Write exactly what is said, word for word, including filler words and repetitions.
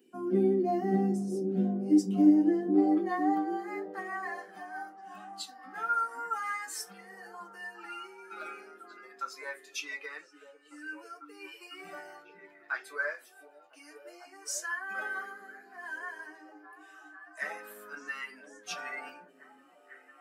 Loneliness is killing me now. You know I still believe. Does the F to G again? You will be here. Back to F. Give me a sign. F and then G.